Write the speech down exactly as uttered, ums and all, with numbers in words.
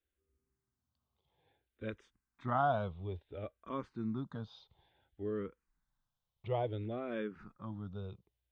That's Drive with uh, Austin Lucas. We're driving live over the